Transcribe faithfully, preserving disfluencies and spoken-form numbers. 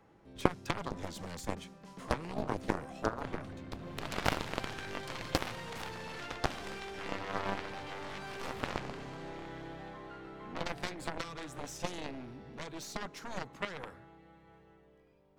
Chuck titled his message, Praying with Your Whole Heart. Many things are not as they seem. That is so true of prayer.